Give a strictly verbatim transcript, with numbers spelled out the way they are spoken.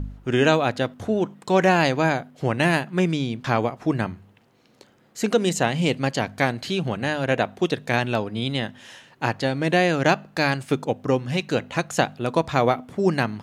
หรือเราอาจจะพูดก็ได้ว่าหัวหน้าไม่มีภาวะผู้นำซึ่งก็มีสาเหตุมาจากการที่หัวหน้าระดับผู้จัดการเหล่านี้เนี่ยอาจจะไม่ได้รับการฝึกอบรมให้เกิดทักษะแล้วก็ภาวะผู้น